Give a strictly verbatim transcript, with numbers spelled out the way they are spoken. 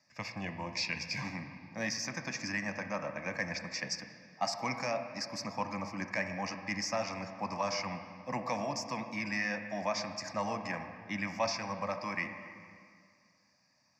Не было, к счастью. Если с этой точки зрения, тогда да, тогда, конечно, к счастью. А сколько искусственных органов или тканей может пересаженных под вашим руководством или по вашим технологиям, или в вашей лаборатории?